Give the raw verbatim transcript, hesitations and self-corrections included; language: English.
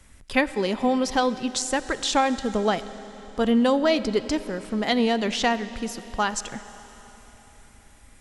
Carefully, Holmes held each separate shard to the light, but in no way did it differ from any other shattered piece of plaster.